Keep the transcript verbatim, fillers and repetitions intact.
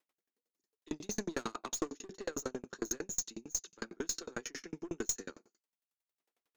In diesem Jahr absolvierte er seinen Präsenzdienst beim österreichischen Bundesheer.